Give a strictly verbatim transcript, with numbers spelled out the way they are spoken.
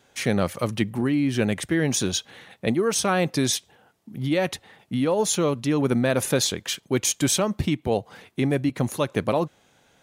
of, of degrees and experiences. And you're a scientist, yet you also deal with the metaphysics, which to some people, it may be conflicted. But I'll